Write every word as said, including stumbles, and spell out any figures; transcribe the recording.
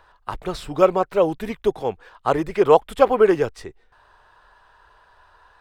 আপনার সুগার মাত্রা অতিরিক্ত কম আর এদিকে রক্তচাপও বেড়ে যাচ্ছে।